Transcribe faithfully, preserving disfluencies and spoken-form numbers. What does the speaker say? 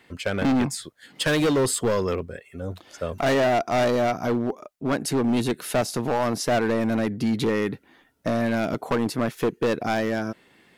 I'm trying to mm-hmm. get trying to get a little swell a little bit, you know. So I uh, I uh, I w- went to a music festival on Saturday, and then I D J'd. And uh, according to my Fitbit, I uh,